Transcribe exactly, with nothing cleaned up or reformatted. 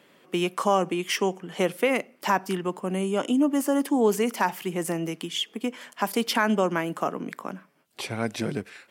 به یک کار، به یک شغل، حرفه تبدیل بکنه، یا اینو بذاره تو حوزه تفریح زندگیش، بگه هفته چند بار من این کارو میکنم. چقدر جالب.